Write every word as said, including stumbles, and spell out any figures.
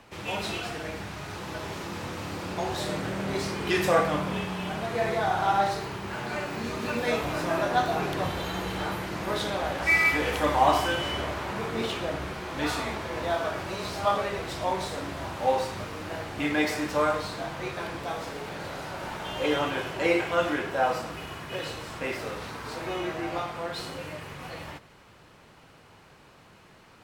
Also, guitar company. Yeah, yeah. Uh, you make so not a big company. Personalized. From Austin? Michigan. Michigan. Yeah, but his family name is Olson. Olson. He makes guitars? eight hundred thousand. eight hundred eight hundred thousand pesos. Pesos. So go with the Mac Morrison.